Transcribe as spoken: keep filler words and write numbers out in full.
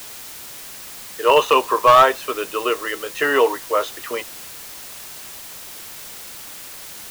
It also provides for the delivery of material requests between